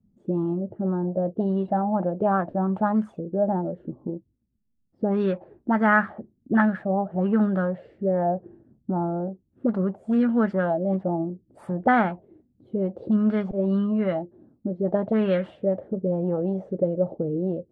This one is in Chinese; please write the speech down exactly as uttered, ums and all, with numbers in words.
听他们的第一张或者第二张专辑的那个时候，所以大家那个时候还用的是呃复读机或者那种磁带去听这些音乐，我觉得这也是特别有意思的一个回忆。